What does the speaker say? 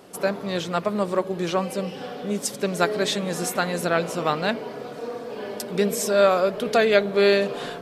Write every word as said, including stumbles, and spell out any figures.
Wstępnie, że na pewno w roku bieżącym nic w tym zakresie nie zostanie zrealizowane, więc tutaj jakby